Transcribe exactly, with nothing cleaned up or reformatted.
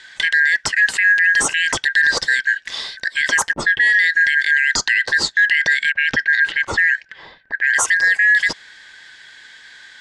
den Entwicklung bundesweit beantragen. Altersbezogen werden den Inhalt deutlich über der erwarteten Inflation. Bundesregierung wird